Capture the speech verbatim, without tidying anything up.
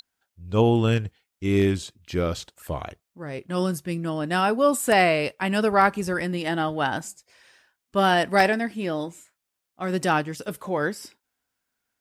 Nolan is just fine. Right. Nolan's being Nolan. Now, I will say, I know the Rockies are in the N L West, but right on their heels are the Dodgers, of course.